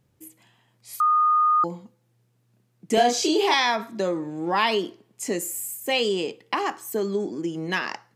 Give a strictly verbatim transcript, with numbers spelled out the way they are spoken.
So, does she have the right to say it? Absolutely not.